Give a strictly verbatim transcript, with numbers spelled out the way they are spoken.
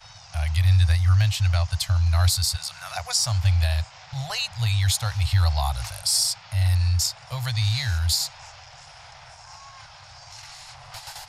uh, get into that. You were mentioning about the term narcissism. Now, that was something that lately you're starting to hear a lot of this. And over the years,